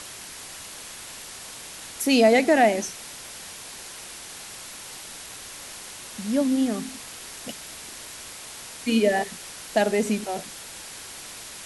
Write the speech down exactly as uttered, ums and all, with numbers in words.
Sí, ¿allá qué hora es? Dios mío. Sí, ya, tardecito.